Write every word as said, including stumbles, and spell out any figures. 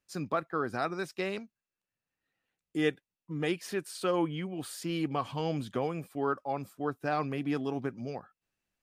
Butker is out of this game, it makes it so you will see Mahomes going for it on fourth down maybe a little bit more.